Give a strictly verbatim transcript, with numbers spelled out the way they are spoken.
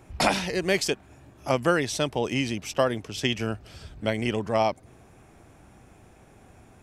It makes it a very simple, easy starting procedure, magneto drop.